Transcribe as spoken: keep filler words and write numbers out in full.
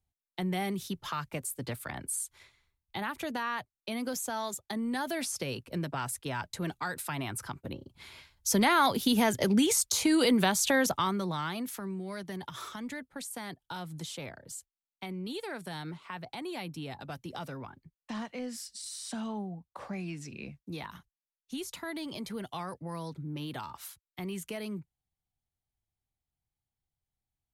And then he pockets the difference. And after that, Inigo sells another stake in the Basquiat to an art finance company. So now he has at least two investors on the line for more than one hundred percent of the shares. And neither of them have any idea about the other one. That is so crazy. Yeah. He's turning into an art world Madoff, and he's getting